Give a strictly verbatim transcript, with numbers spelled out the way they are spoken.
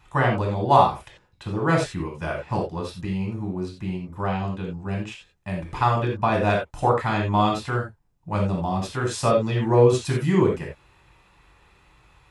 scrambling aloft to the rescue of that helpless being who was being ground and wrenched and pounded by that porcine monster, when the monster suddenly rose to view again.